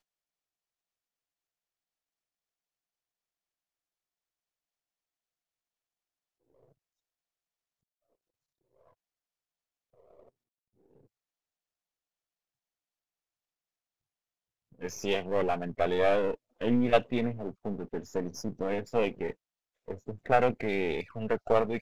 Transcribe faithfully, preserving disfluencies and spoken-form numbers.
Eh, Sí, es bro, la mentalidad, ahí mira, tienes el punto, te felicito eso de que esto es claro que es un recuerdo